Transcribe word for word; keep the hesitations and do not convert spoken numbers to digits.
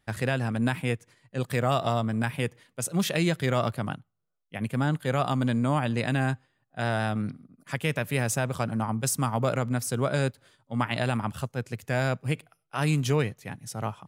خلالها من ناحية القراءة، من ناحية بس مش أي قراءة كمان، يعني كمان قراءة من النوع اللي أنا حكيت فيها سابقا أنه عم بسمع وبقرأ بنفس الوقت ومعي قلم عم خطط الكتاب وهيك I enjoy it يعني صراحة.